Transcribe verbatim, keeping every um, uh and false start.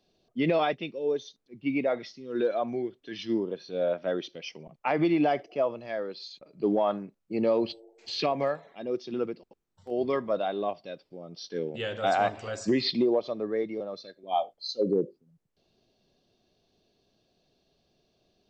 You know, I think always Gigi D'Agostino, Le Amour Toujours is a very special one. I really liked Calvin Harris, the one, you know, Summer. I know it's a little bit older, but I love that one still. Yeah, that's I, one classic. I recently was on the radio and I was like, wow, so good.